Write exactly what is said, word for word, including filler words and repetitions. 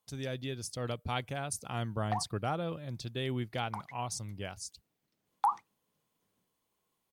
to the Idea to Startup podcast. I'm Brian Scordato, and today we've got an awesome guest.